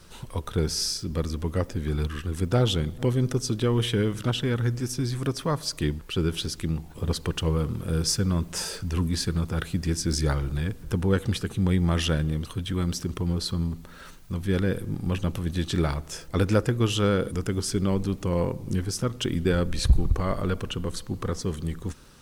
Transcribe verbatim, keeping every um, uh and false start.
Okres bardzo bogaty, wiele różnych wydarzeń. Powiem to, co działo się w naszej archidiecezji wrocławskiej. Przede wszystkim rozpocząłem synod, drugi synod archidiecezjalny. To było jakimś takim moim marzeniem. Chodziłem z tym pomysłem no wiele, można powiedzieć, lat. Ale dlatego, że do tego synodu to nie wystarczy idea biskupa, ale potrzeba współpracowników.